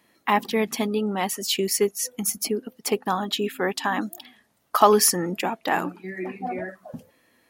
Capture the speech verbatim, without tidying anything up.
After attending Massachusetts Institute of Technology for a time, Collison dropped out.